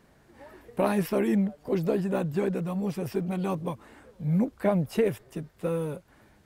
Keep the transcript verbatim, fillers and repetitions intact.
Pra historinë, kushdo që ta dëgjoj do të mos e syt me lot, po nuk kam qejf që të